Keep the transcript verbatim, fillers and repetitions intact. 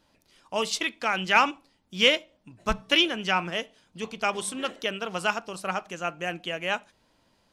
और शिर्क का अंजाम ये बदतरीन अंजाम है जो किताब व सुन्नत के अंदर वजाहत और सराहत के साथ बयान किया गया।